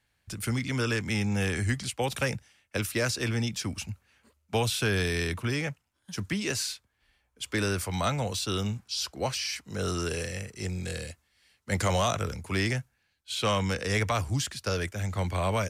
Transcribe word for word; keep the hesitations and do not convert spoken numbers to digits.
familiemedlem i en øh, hyggelig sportsgren. halvfjerds elleve ni tusind. Vores øh, kollega Tobias spillede for mange år siden squash med, øh, en, øh, med en kammerat eller en kollega, som jeg kan bare huske stadigvæk, da han kom på arbejde,